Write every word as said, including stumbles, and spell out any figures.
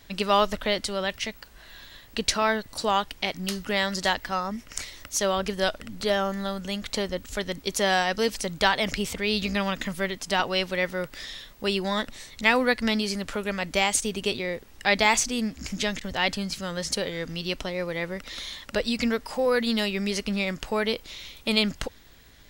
I give all the credit to Electric Guitar Clock at newgrounds dot com. So I'll give the download link to the for the it's a I believe it's a .m p three. You're gonna want to convert it to .wave, whatever way you want. And I would recommend using the program Audacity to get your Audacity in conjunction with iTunes if you want to listen to it, or your media player, whatever. But you can record, you know, your music in here, import it, and import.